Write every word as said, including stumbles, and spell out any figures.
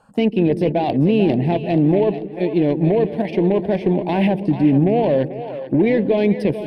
thinking it's about me and how and more, you know, more pressure, more pressure. More, I have to do more. We're going to